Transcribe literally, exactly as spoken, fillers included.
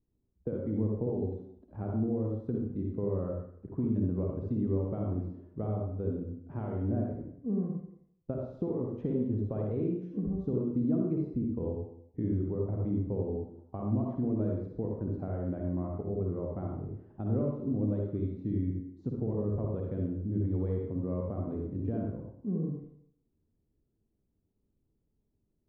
that we were told had more sympathy for the Queen and the, the senior royal families rather than Harry and Meghan. Mm. That sort of changes by age. Mm-hmm. So the youngest people who were, have been polled are much more likely to support Prince Harry and Meghan Markle over the royal family. And they're also more likely to support a Republican moving away from the royal family in general. Mm.